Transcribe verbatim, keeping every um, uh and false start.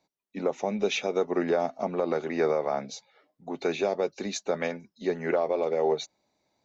I la font deixà de brollar amb l'alegria d'abans, gotejava tristament i enyorava la veu estesa.